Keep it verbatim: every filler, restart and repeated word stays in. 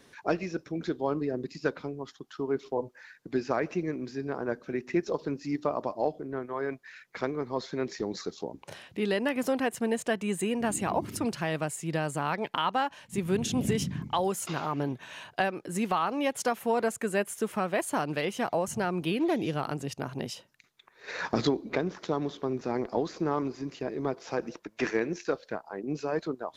All diese Punkte wollen wir ja mit dieser Krankenhausstrukturreform beseitigen im Sinne einer Qualitätsoffensive, aber auch in einer neuen Krankenhausfinanzierungsreform. Die Ländergesundheitsminister, die sehen das ja auch zum Teil, was Sie da sagen, aber sie wünschen sich Ausnahmen. Ähm, Sie warnen jetzt davor, das Gesetz zu verwässern. Welche Ausnahmen gehen denn Ihrer Ansicht nach nicht? Also ganz klar muss man sagen, Ausnahmen sind ja immer zeitlich begrenzt auf der einen Seite und auf